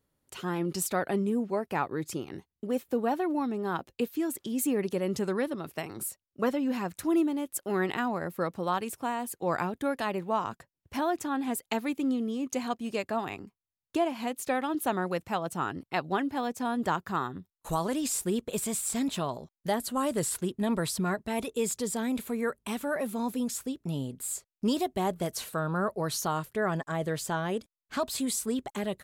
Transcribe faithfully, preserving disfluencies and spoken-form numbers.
Time to start a new workout routine. With the weather warming up, it feels easier to get into the rhythm of things. Whether you have twenty minutes or an hour for a Pilates class or outdoor guided walk, Peloton has everything you need to help you get going. Get a head start on summer with Peloton at one peloton dot com. Quality sleep is essential. That's why the Sleep Number Smart Bed is designed for your ever-evolving sleep needs. Need a bed that's firmer or softer on either side? Helps you sleep at a